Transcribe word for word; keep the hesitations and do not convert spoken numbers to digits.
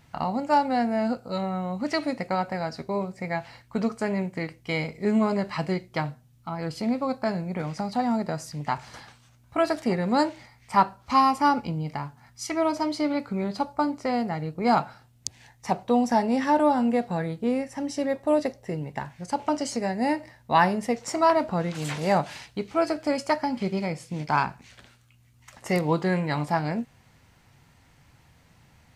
어, 혼자 하면은 어, 흐지부지 될 것 같아가지고 제가 구독자님들께 응원을 받을 겸 어, 열심히 해보겠다는 의미로 영상 촬영하게 되었습니다. 프로젝트 이름은 잡파삼입니다. 십일월 삼십일 금요일 첫 번째 날이고요. 잡동사니 하루 한 개 버리기 삼십일 프로젝트입니다. 첫 번째 시간은 와인색 치마를 버리기인데요. 이 프로젝트를 시작한 계기가 있습니다. 제 모든 영상은